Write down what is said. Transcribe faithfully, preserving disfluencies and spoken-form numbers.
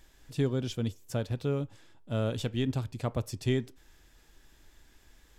theoretisch, wenn ich die Zeit hätte. Äh, ich habe jeden Tag die Kapazität,